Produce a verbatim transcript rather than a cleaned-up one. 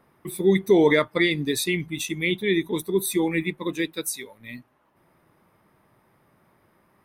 Il fruitore apprende semplici metodi di costruzione e di progettazione.